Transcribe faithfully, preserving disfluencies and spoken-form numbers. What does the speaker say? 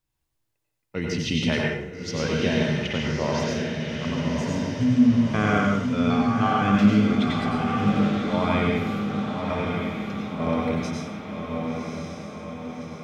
O T G cable. So again, extremely fast. Have uh, menu which is live.